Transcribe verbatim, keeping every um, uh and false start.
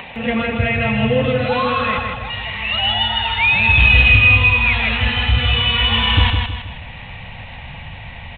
ముఖ్యమంత్రి అయిన మూడు నెలల్లోనే